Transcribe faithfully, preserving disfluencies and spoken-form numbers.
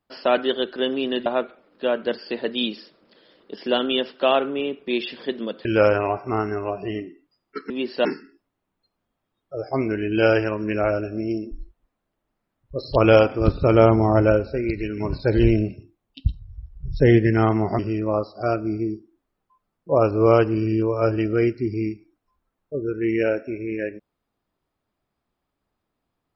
सादिक अकरमी नजहत का दर्स हदीस इस्लामी अफकार में पेश खिदमत। बिस्मिल्लाहिर्रहमानिर्रहीम। अल्हम्दुलिल्लाहि रब्बिल आलमीन वस्सलातु वस्सलामु अला सय्यिदिल मुरसलीन सय्यिदिना मुहम्मदिन व अस्हाबिही व अज़वाजिही व अहली बैतिही व ज़ुर्रिय्यातिही।